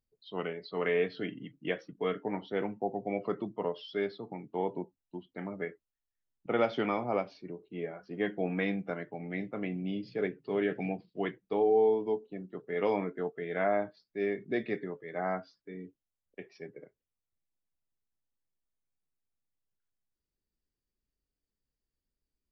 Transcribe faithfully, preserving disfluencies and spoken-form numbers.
sobre, sobre eso y, y así poder conocer un poco cómo fue tu proceso con todos tu- tus temas de, relacionados a la cirugía. Así que coméntame, coméntame, inicia la historia, cómo fue todo, quién te operó, dónde te operaste, de qué te operaste, etcétera.